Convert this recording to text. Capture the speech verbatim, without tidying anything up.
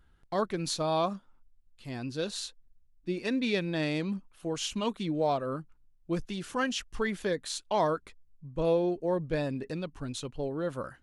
Arkansas, Kansas, the Indian name for smoky water, with the French prefix arc, bow or bend in the principal river.